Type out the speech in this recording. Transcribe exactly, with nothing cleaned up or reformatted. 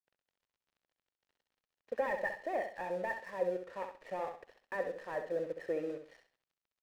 So guys, that's it. Um, that's how you cut, chop, add a title in between